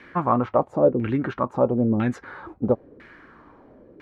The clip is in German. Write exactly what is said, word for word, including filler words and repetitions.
war eine Stadtzeitung, eine linke Stadtzeitung in Mainz. Und da